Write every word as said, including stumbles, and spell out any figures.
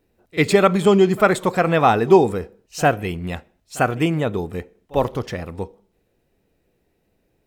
E c'era bisogno di fare sto carnevale, dove? Sardegna. Sardegna dove? Portocervo.